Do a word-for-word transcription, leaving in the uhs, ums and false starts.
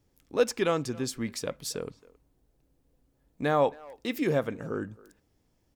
Let's get on to this week's episode. Now, if you haven't heard,